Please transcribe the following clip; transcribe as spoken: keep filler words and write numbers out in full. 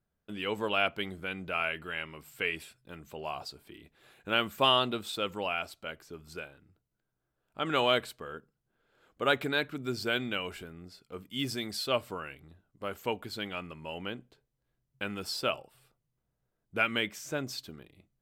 the overlapping Venn diagram of faith and philosophy, and I'm fond of several aspects of Zen. I'm no expert, but I connect with the Zen notions of easing suffering by focusing on the moment and the self. That makes sense to me,